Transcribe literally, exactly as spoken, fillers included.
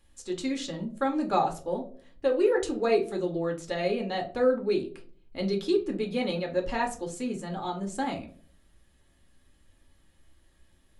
Institution from the Gospel that we are to wait for the Lord's Day in that third week and to keep the beginning of the Paschal season on the same.